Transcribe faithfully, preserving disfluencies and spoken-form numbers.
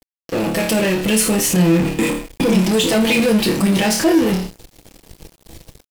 которое происходит с нами. Нет, вы же там ребенку не рассказывали?